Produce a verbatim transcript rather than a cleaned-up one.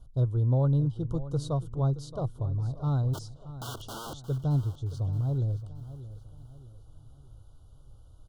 Every morning he put the soft white stuff on my eyes and changed the bandages on my leg.